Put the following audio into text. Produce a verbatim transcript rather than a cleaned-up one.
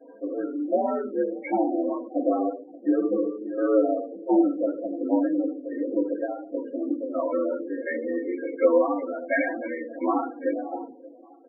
there's more this channel about your your performance at some point. So you look at that, so some of the dollars that you could go out of that band and come on, you know.